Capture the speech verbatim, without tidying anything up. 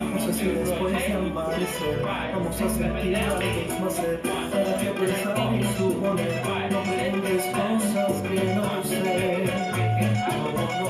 No sé si después de amanecer vamos a sentir la misma sed. Para que pensar y suponer, no preguntes cosas que no sé.